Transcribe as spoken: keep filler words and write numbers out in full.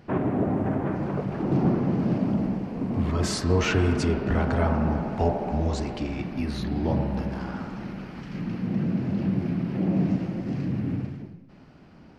Вы слушаете программу поп-музыки из Лондона.